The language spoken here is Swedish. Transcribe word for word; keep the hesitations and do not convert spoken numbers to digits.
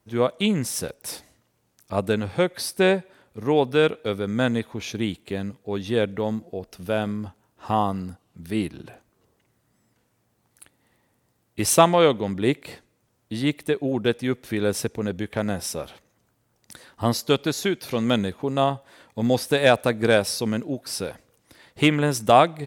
Du har insett att den högste råder över människors riken och ger dem åt vem han vill. I samma ögonblick gick det ordet i uppfyllelse på Nebukadnessar. Han stöttes ut från människorna och måste äta gräs som en oxe. Himlens dag